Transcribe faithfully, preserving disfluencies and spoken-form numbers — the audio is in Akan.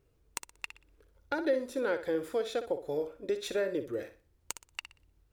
Adɛn nti na akanfoɔ hyɛ kɔkɔɔ de kyerɛ aniberɛ?